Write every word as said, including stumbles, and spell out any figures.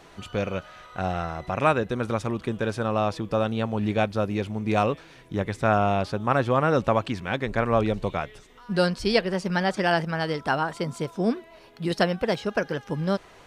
per eh, parlar de temes de la salut que interessen a la ciutadania molt lligats a dies mundial i aquesta setmana, Joana, del tabaquisme, eh, que encara no l'havíem tocat. Doncs sí, aquesta setmana serà la setmana del tabac sense fum, justament per això, perquè el fum no